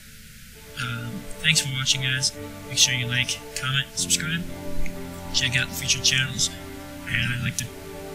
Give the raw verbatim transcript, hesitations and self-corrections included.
Um, thanks for watching, guys. Make sure you like, comment, subscribe. Check out the featured channels. And I'd like to